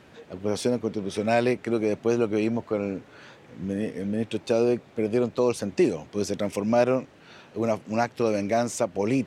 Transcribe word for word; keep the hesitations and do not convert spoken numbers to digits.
acusaciones constitucionales, creo que después de lo que vimos con el, el ministro Chadwick, perdieron todo el sentido, porque se transformaron en una, un acto de venganza política.